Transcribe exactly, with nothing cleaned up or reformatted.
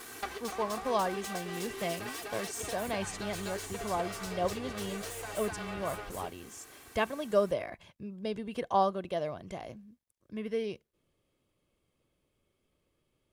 Reformer Pilates, my new thing. They're so nice to me at New York City Pilates. Nobody was mean. Oh, it's New York Pilates. Definitely go there. Maybe we could all go together one day. Maybe they...